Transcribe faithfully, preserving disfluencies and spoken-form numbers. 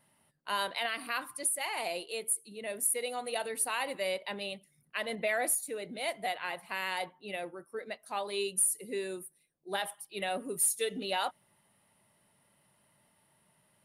Um, and I have to say, it's, you know, sitting on the other side of it. I mean, I'm embarrassed to admit that I've had, you know, recruitment colleagues who've left, you know, who've stood me up